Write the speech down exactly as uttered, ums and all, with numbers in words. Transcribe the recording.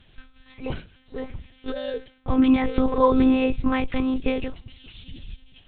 У меня сухо, у меня есть майка неделю.